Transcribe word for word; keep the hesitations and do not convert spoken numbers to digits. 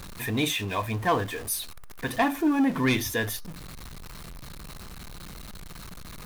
definition of intelligence, but everyone agrees that